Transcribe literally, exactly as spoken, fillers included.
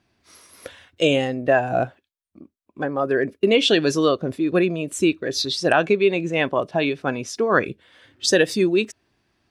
And uh, my mother initially was a little confused. What do you mean secrets? So she said, I'll give you an example. I'll tell you a funny story. She said a few weeks